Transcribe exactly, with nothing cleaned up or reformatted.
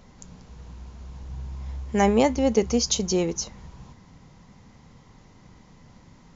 на медве две тысячи девять